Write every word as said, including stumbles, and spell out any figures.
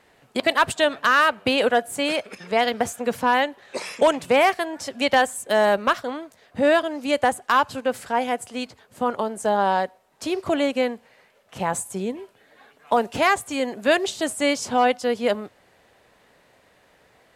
Ihr könnt abstimmen, A, B oder C wäre im besten gefallen. Und während wir das äh, machen, hören wir das absolute Freiheitslied von unserer Teamkollegin Kerstin. Und Kerstin wünschte sich heute hier im